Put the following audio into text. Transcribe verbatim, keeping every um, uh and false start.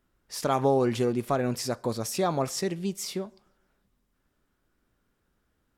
stravolgerlo, di fare non si sa cosa. Siamo al servizio